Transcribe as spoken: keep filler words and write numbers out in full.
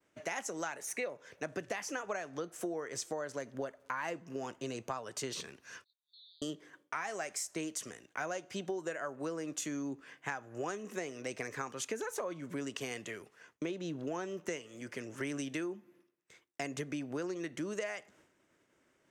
That's a lot of skill. Now, but that's not what I look for as far as like what I want in a politician. I like statesmen. I like people that are willing to have one thing they can accomplish, because that's all you really can do. Maybe one thing you can really do, and to be willing to do that,